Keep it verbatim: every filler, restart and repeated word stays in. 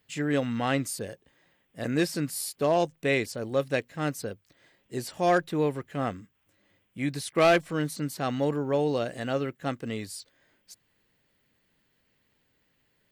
managerial mindset. And this installed base, I love that concept, is hard to overcome. You describe, for instance, how Motorola and other companies